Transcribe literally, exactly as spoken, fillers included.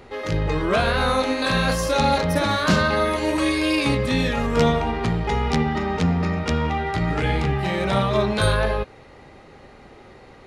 Around Nassau town we did roam, drinking all night.